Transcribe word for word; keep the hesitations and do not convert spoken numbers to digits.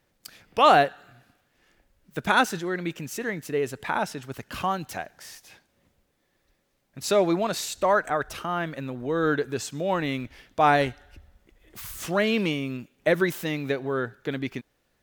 But the passage we're going to be considering today is a passage with a context. And so we want to start our time in the Word this morning by framing everything that we're going to be considering.